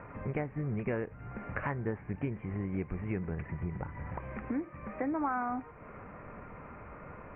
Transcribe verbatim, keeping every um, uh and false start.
应该是你那个看的 skin 其实也不是原本的 skin 吧？嗯，真的吗？